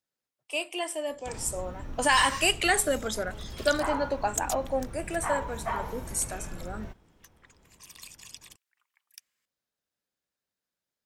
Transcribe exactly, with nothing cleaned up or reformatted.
¿Qué clase de persona? O sea, ¿a qué clase de persona tú estás metiendo a tu casa? ¿O con qué clase de persona tú te estás mudando?